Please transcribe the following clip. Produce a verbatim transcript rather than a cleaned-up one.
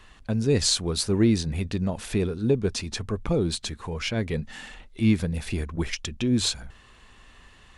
And this was the reason he did not feel at liberty to propose to Korchagin, even if he had wished to do so.